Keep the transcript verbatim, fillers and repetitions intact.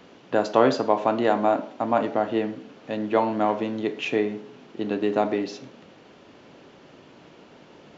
There Are stories about Fandi Ahmad Ahmad Ibrahim and Yong Melvin Yik Chye in The Database